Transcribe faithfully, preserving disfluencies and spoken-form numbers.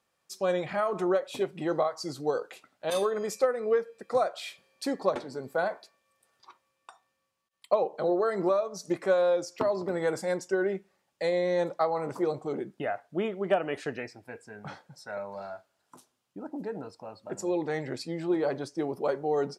explaining how direct shift gearboxes work. And we're going to be starting with the clutch. Two clutches, in fact. Oh, and we're wearing gloves because Charles is going to get his hands dirty, and I wanted to feel included. Yeah, we, we got to make sure Jason fits in. So uh, you're looking good in those gloves, by the way. It's a little dangerous. Usually I just deal with whiteboards